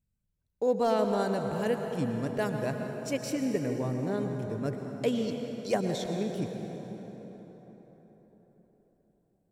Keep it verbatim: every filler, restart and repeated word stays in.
ꯑꯣꯕꯥꯃꯥꯅ ꯚꯥꯔꯠꯀꯤ ꯃꯇꯥꯡꯗ ꯆꯦꯛꯁꯤꯟꯗꯅ ꯋꯥ ꯉꯥꯡꯕꯒꯤꯗꯃꯛ ꯑꯩ ꯌꯥꯝꯅ ꯁꯥꯎꯅꯤꯡꯈꯤ꯫